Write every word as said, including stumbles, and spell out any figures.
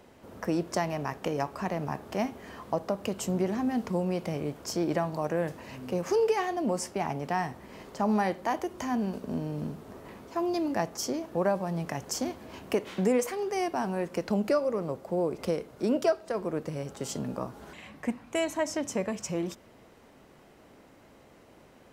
그 입장에 맞게, 역할에 맞게 어떻게 준비를 하면 도움이 될지 이런 거를 이렇게 훈계하는 모습이 아니라 정말 따뜻한 음, 형님같이, 오라버니같이 이렇게 늘 상대방을 이렇게 동격으로 놓고 이렇게 인격적으로 대해주시는 거. 그때 사실 제가 제일